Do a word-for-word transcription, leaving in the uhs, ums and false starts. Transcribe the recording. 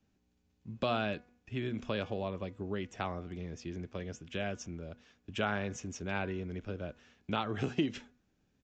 but he didn't play a whole lot of like great talent at the beginning of the season. They played against the Jets and the, the Giants, Cincinnati, and then he played that not really